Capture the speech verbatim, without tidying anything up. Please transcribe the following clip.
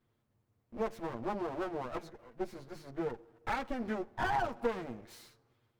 Next one, one more, one more. I just, this is this is good. I can do all things